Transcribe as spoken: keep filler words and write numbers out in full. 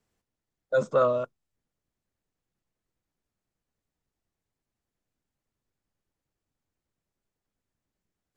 يا اسطى.